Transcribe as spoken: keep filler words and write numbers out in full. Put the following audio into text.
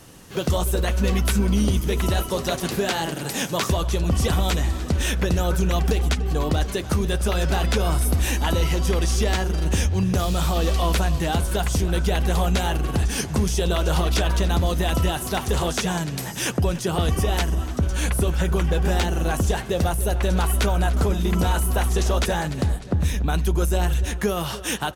به قاصدک نمیتونید بگید از قدرت بر ما خاکمون جهانه، به نادونا بگید نوبت کودتای برگاست علیه جور شر. اون نامه های آونده از رفشون گرده ها نر، گوش لاله ها کرد که نماده از دست رفته هاشن قنچه های در صبح گل ببر. از شهد وسط مستانت کلی مست از چشاتن. من تو گذرگاه